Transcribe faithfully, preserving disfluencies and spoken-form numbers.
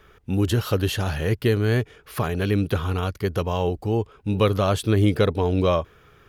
مجھے خدشہ ہے کہ میں فائنل امتحانات کے دباؤ کو برداشت نہیں کر پاؤں گا۔